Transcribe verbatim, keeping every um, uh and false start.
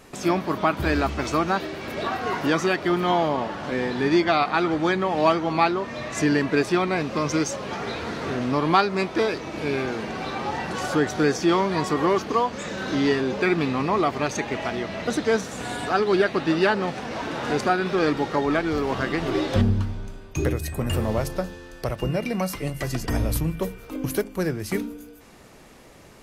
Por parte de la persona, ya sea que uno eh, le diga algo bueno o algo malo, si le impresiona, entonces eh, normalmente eh, su expresión en su rostro y el término, ¿no? La frase que parió. Parece que es algo ya cotidiano, está dentro del vocabulario del oaxaqueño. Pero si con eso no basta, para ponerle más énfasis al asunto, usted puede decir